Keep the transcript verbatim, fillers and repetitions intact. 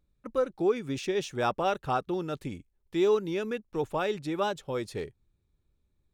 પર કોઈ વિશેષ વ્યાપાર ખાતું નથી, તેઓ નિયમિત પ્રોફાઇલ જેવા જ હોય છે.